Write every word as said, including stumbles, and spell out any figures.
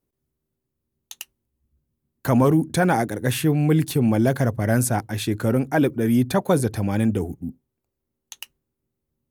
Kamaru tana a ƙarƙashin mulkin mallakar Faransa a shekarun alif ɗari takwas da tamanin da huɗu.